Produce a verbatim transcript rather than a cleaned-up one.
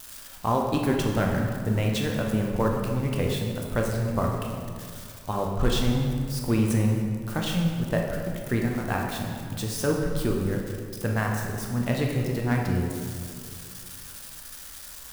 All eager to learn the nature of the important communication of President Barbicane, while pushing, squeezing, crushing with that perfect freedom of action which is so peculiar to the masses when educated in ideas.